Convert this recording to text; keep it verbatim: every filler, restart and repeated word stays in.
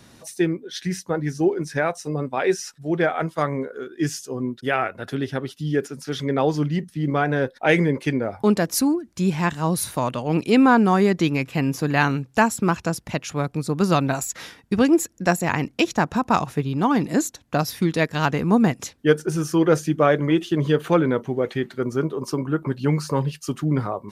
Trotzdem schließt man die so ins Herz und man weiß, wo der Anfang ist. Und ja, natürlich habe ich die jetzt inzwischen genauso lieb wie meine eigenen Kinder. Und dazu die Herausforderung, immer neue Dinge kennenzulernen. Das macht das Patchworken so besonders. Übrigens, dass er ein echter Papa auch für die Neuen ist, das fühlt er gerade im Moment. Jetzt ist es so, dass die beiden Mädchen hier voll in der Pubertät drin sind und zum Glück mit Jungs noch nichts zu tun haben.